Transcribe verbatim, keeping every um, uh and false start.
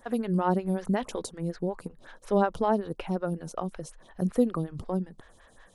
Having and riding are as natural to me as walking, so I applied at a cab owner's office, and soon got employment.